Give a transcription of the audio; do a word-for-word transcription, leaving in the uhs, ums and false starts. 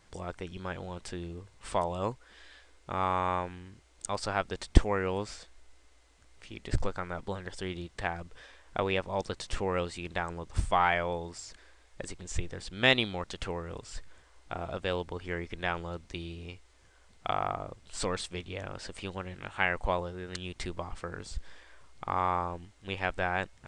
blog that you might want to follow. Um, also have the tutorials. If you just click on that Blender three D tab, uh, we have all the tutorials. You can download the files. As you can see, there's many more tutorials uh, available here. You can download the uh, source videos if you want it in a higher quality than YouTube offers. Um, we have that.